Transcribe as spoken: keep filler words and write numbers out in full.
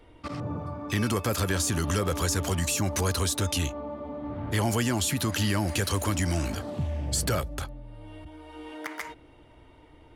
et ne doit pas traverser le globe après sa production pour être stocké et renvoyé ensuite aux clients aux quatre coins du monde. Stop!